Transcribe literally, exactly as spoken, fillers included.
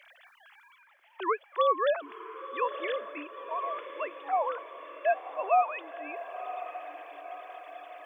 You'll hear beats on our flight tower. That's allowing these.